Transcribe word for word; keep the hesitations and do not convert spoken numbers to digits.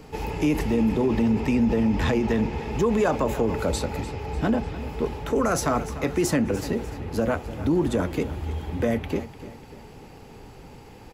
एक दिन, दो दिन, तीन दिन, ढाई दिन, जो भी आप अफोर्ड कर सकें, है ना। तो थोड़ा सा आप एपिसेंटर से ज़रा दूर जाके बैठ के